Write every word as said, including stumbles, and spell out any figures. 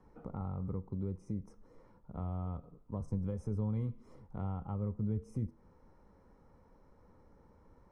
a v roku dvetisíc a vlastne dve sezóny a, a v roku dvetisíc